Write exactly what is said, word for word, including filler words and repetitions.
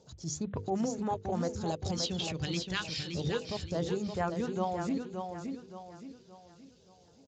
participe au mouvement pour mettre la pression sur l'État. Reportage et interview dans une